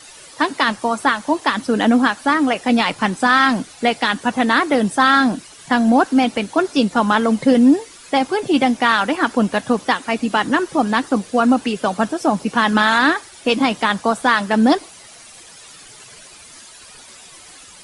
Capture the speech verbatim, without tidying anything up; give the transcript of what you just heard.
ทั้งการก่อสร้างโครงการศูนย์อนุรักษ์ช้างและขยายพันธุ์ช้างและการพัฒนาเดินช้างทั้งหมดแม้นเป็นคนจีนเข้ามาลงทุนแต่พื้นที่ดังกล่าวได้รับผลกระทบจากภัยพิบัติน้ำท่วมหนักสมควรเมื่อปีสองพันสิบสองที่ผ่านมาเฮ็ดให้การก่อสร้างดำเนิน